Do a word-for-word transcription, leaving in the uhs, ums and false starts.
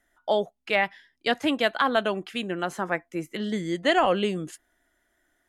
Och eh, jag tänker att alla de kvinnorna som faktiskt lider av lymf